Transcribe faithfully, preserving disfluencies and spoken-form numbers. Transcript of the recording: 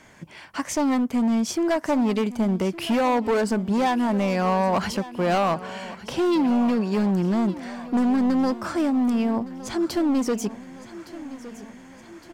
학생한테는 심각한 일일 텐데 귀여워 보여서 미안하네요 하셨고요. 케이 육육이오님은 너무너무 커엽네요. 삼촌 미소 짓